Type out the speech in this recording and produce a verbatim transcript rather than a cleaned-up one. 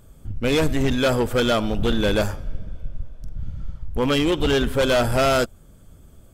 من يهده الله فلا مضل له ومن يضلل فلا هادي